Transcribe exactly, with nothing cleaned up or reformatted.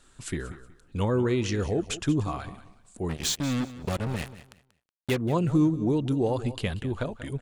fear, nor raise your hopes too high, for you see but a man, yet one who will do all he can to help you.